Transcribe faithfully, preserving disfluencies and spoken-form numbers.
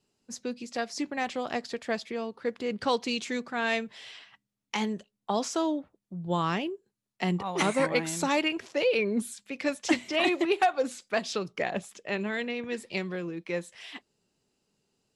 spooky stuff, supernatural, extraterrestrial, cryptid, culty, true crime, and also wine and oh, other wine. exciting things, because today we have a special guest and her name is Amber Lucas.